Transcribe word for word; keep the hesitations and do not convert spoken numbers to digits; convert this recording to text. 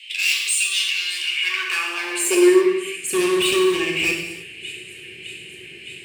I also went on a hundred dollar singing sewing machine that I paid